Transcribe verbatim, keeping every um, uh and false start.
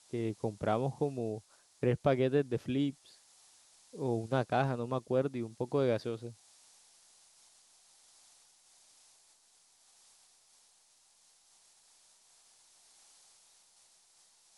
que compramos como tres paquetes de flips o una caja, no me acuerdo, y un poco de gaseosa.